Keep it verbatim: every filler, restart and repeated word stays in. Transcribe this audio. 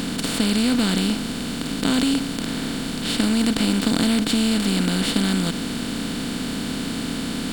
Say to your body, body, show me the painful energy of the emotion I'm looking